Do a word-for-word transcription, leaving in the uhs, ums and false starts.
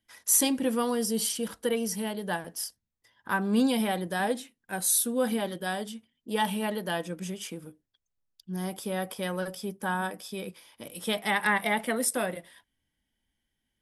Sempre vão existir três realidades: a minha realidade, a sua realidade e a realidade objetiva, né? Que é aquela que tá, que, é, que é, é, é aquela história.